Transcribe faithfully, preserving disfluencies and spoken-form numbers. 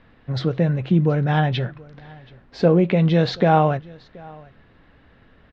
within the keyboard manager. So we can just go and